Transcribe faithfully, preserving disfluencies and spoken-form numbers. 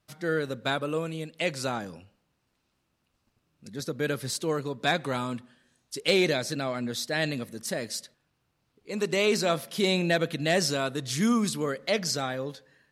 after the Babylonian exile. Just a bit of historical background to aid us in our understanding of the text. In the days of King Nebuchadnezzar, the Jews were exiled